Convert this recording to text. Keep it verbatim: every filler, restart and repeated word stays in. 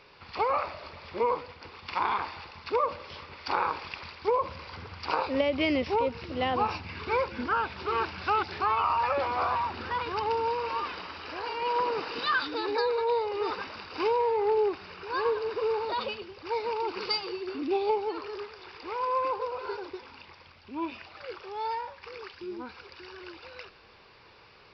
Lediniz kaip ledas.